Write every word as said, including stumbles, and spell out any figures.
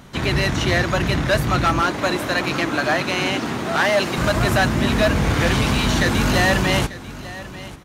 के तहत शहर भर के दस मकामात पर इस तरह के कैंप लगाए गए हैं। आए अल खिदमत के साथ मिलकर गर्मी की शदीद लहर में